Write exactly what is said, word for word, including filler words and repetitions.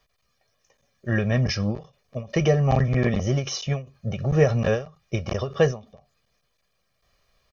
Le même jour ont également lieu les élections des gouverneurs et des représentants.